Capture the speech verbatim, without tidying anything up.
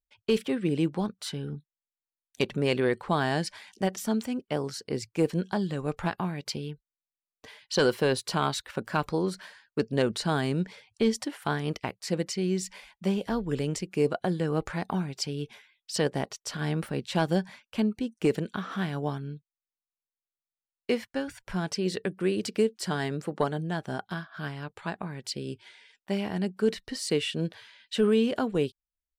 if you really want to. It merely requires that something else is given a lower priority. So the first task for couples with no time is to find activities they are willing to give a lower priority so that time for each other can be given a higher one. If both parties agree to give time for one another a higher priority, they are in a good position to reawaken